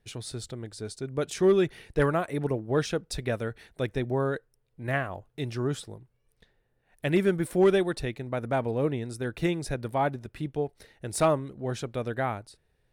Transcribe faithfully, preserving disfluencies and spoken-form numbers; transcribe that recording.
system existed, but surely they were not able to worship together like they were now in Jerusalem. And even before they were taken by the Babylonians, their kings had divided the people, and some worshipped other gods.